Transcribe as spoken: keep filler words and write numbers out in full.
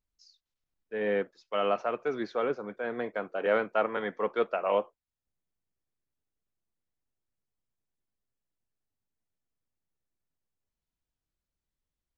eh, pues para las artes visuales, a mí también me encantaría aventarme mi propio tarot.